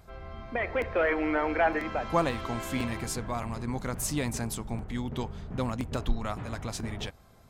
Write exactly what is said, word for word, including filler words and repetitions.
Beh, questo è un, un grande dibattito. Qual è il confine che separa una democrazia in senso compiuto da una dittatura della classe dirigente?